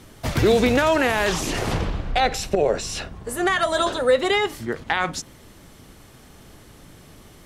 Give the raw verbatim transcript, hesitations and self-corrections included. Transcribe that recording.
We will be known as X-Force. Isn't that a little derivative? You're abs-